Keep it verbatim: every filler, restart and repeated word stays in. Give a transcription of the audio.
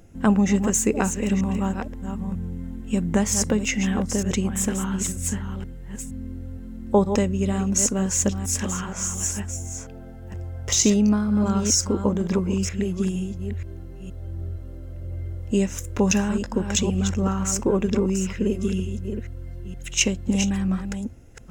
a můžete si afirmovat: je bezpečné otevřít se lásce. Otevírám své srdce lásce. Přijímám lásku od druhých lidí. Je v pořádku přijímat lásku od druhých lidí, včetně mé matky.